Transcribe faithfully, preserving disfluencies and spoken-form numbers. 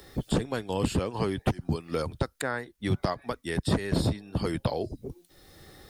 請問我想去屯門良德街要搭乜嘢車先去到